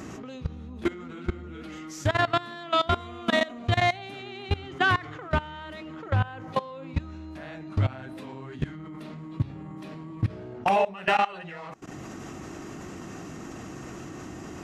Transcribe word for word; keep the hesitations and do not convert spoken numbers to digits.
blue. Seven lonely days I cried and cried for you. And cried for you. Oh, my darling, you're